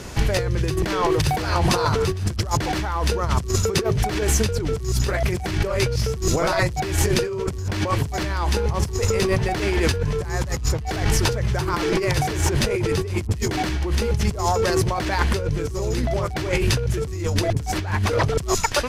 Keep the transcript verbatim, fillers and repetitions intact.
Fam in the town of Flaumheim, to drop a pound rhyme for them to listen to. Sprechen Sie Deutsch? Well, I ain't dissing, dude. But for now, I'm spitting in the native dialect of flex, so check the highly anticipated debut. With B T R as my backer, there's only one way to deal with the slacker.